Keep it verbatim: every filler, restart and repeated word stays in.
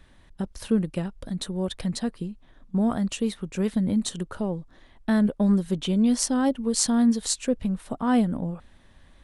Up through the gap and toward Kentucky, more entries were driven into the coal, and on the Virginia side were signs of stripping for iron ore.